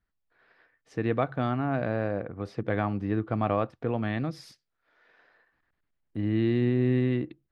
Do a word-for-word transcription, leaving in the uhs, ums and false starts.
Seria bacana é, você pegar um dia do camarote, pelo menos, e